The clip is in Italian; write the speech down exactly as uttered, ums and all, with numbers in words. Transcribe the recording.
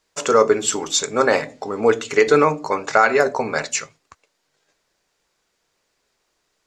software open source non è, come molti credono, contraria al commercio.